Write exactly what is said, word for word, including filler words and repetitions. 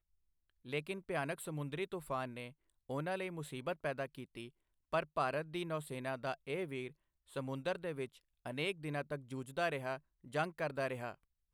ਲੇਕਿਨ ਭਿਆਨਕ ਸਮੁੰਦਰੀ ਤੂਫ਼ਾਨ ਨੇ ਉਨ੍ਹਾਂ ਲਈ ਮੁਸੀਬਤ ਪੈਦਾ ਕੀਤੀ, ਪਰ ਭਾਰਤ ਦੀ ਨੌਸੈਨਾ ਦਾ ਇਹ ਵੀਰ ਸਮੁੰਦਰ ਦੇ ਵਿੱਚ ਅਨੇਕ ਦਿਨਾਂ ਤੱਕ ਜੂਝਦਾ ਰਿਹਾ, ਜੰਗ ਕਰਦਾ ਰਿਹਾ।